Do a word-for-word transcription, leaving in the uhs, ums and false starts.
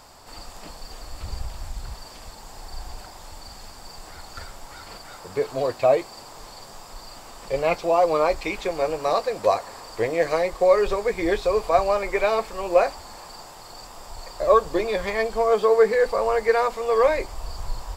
A bit more tight. And that's why when I teach them on the mounting block, bring your hindquarters over here, so if I want to get on from the left, or bring your hindquarters over here if I want to get on from the right.